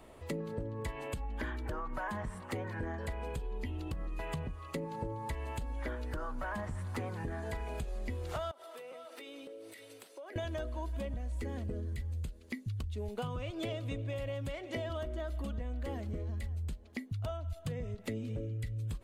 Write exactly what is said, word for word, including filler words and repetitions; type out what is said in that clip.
Lo bastina, lo bastina. Oh baby, ona nakupenda sana. Chunga wenye viperemende watakudanganya. Oh baby,